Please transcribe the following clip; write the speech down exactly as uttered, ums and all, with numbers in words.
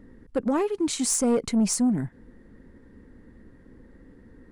But why didn't you say it to me sooner?